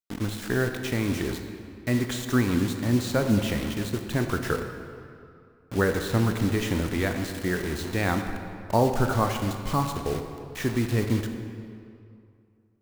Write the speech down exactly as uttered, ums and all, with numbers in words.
atmospheric changes and extremes and sudden changes of temperature. Where the summer condition of the atmosphere is damp, all precautions possible should be taken to